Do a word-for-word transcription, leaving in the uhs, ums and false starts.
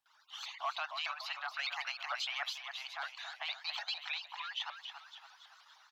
অর্থাৎ যে ওয়েবসাইটে আমরা এখানে দেখতে পাচ্ছি অ্যাপস এই এখানে ক্লিক করে